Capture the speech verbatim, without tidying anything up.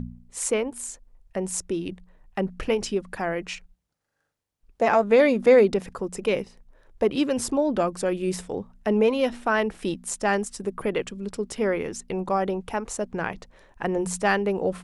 sense and speed, and plenty of courage. They are very, very difficult to get, but even small dogs are useful, and many a fine feat stands to the credit of little terriers in guarding camps at night and in standing off